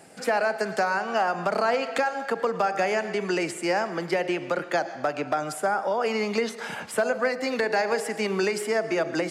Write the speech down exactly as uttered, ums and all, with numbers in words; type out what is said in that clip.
Bicara tentang uh, meraihkan kepelbagaian di Malaysia menjadi berkat bagi bangsa. Oh, in English, celebrating the diversity in Malaysia be a blessing.